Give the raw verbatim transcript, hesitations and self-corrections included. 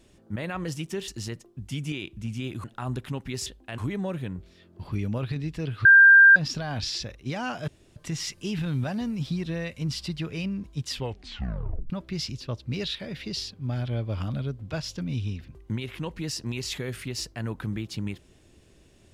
Mijn naam is Dieter, zit Didier. Didier aan de knopjes en goedemorgen. Goedemorgen Dieter, goedemorgen. Ja, het is even wennen hier in Studio één. Iets wat knopjes, iets wat meer schuifjes, maar we gaan er het beste mee geven. Meer knopjes, meer schuifjes en ook een beetje meer